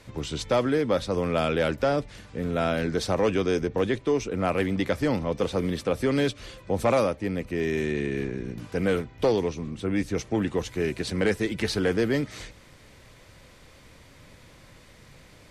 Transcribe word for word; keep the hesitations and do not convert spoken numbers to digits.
pues estable, basado en la lealtad, en la, el desarrollo de, de proyectos, en la reivindicación a otras administraciones. Ponferrada tiene que tener todos los servicios públicos que, que se merece y que se le deben.